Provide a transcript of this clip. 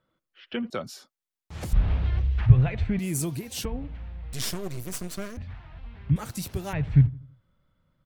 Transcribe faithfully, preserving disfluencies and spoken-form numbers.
Stimmt das? Bereit für die So geht's Show? Die Show, die Wissenswelt? Mach dich bereit für